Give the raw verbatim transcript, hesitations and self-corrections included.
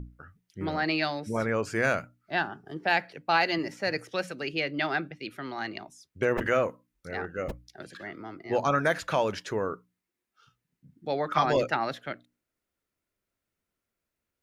millennials. Know, millennials, yeah. Yeah. In fact, Biden said explicitly he had no empathy for millennials. There we go. There yeah. we go. That was a great moment. Yeah. Well, on our next college tour. Well, we're calling Kamala, it college.